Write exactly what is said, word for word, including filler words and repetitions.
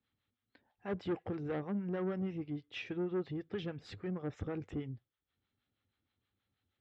Ad d-yeqqel daɣen lawan ideg yettecrurud yiṭij am tsekkrin ɣef tɣaltin.